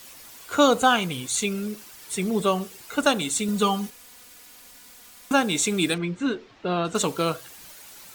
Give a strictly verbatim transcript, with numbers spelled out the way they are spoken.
刻在你心心目中，刻在你心中，刻在你心里的名字的这首歌。